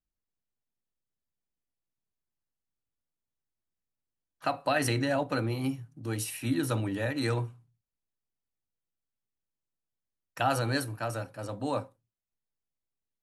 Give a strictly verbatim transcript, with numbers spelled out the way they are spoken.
Rapaz, é ideal pra mim, hein? Dois filhos, a mulher e eu. Casa mesmo? Casa, casa boa?